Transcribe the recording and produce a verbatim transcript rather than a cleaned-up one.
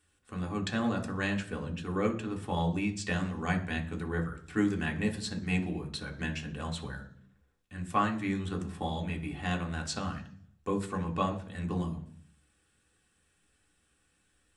From the hotel at the ranch village, the road to the fall leads down the right bank of the river, through the magnificent maple woods I've mentioned elsewhere, and fine views of the fall may be had on that side, both from above and below.